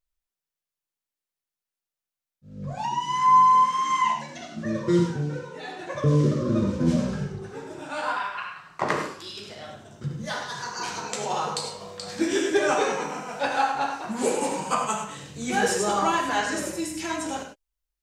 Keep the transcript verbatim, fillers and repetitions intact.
Evil. This is not right, man. This, these cans are like